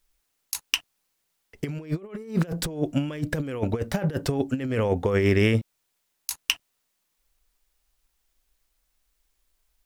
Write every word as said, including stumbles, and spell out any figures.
ĩmwe igũrũ rĩa ithatũ maita mĩrongo ĩtandatũ nĩ mĩrongo ĩrĩ.